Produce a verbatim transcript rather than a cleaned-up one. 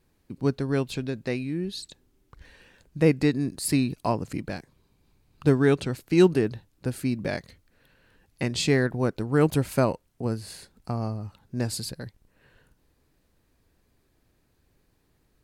with the realtor that they used, they didn't see all the feedback. The realtor fielded the feedback and shared what the realtor felt was uh, necessary.